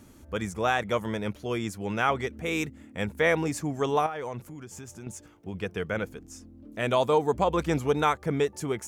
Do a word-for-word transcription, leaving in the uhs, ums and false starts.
But he's glad government employees will now get paid and families who rely on food assistance will get their benefits. And although Republicans would not commit to extend